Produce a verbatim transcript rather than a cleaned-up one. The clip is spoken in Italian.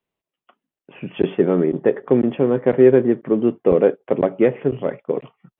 Successivamente comincia una carriera di produttore per la Geffen Records.